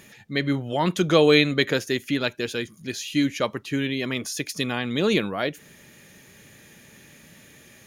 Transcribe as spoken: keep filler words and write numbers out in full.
maybe want to go in because they feel like there's a this huge opportunity. I mean, sixty-nine million, right?